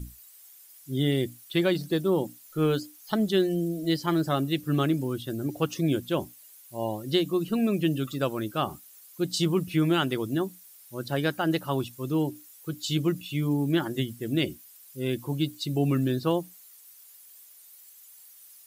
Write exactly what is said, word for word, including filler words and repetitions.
예, 제가 있을 때도 그 삼전에 사는 사람들이 불만이 무엇이었냐면 고충이었죠. 어, 이제 그 혁명전적지다 보니까 그 집을 비우면 안 되거든요. 어, 자기가 딴 데 가고 싶어도 그 집을 비우면 안 되기 때문에 예, 거기 집 머물면서